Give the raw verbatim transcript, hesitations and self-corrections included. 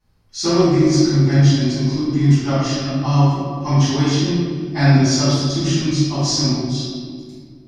Some of these conventions include the introduction of punctuation and the substitutions of symbols.